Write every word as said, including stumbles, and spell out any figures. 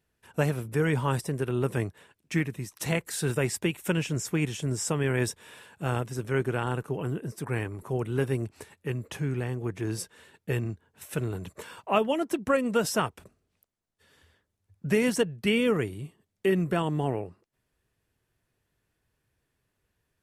They have a very high standard of living due to these taxes. They speak Finnish and Swedish in some areas. Uh, there's a very good article on Instagram called Living in Two Languages in Finland. I wanted to bring this up. There's a dairy in Balmoral.